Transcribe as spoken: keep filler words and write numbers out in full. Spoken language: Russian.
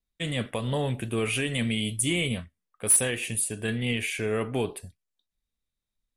по новым предложениям и идеям, касающимся дальнейшей работы.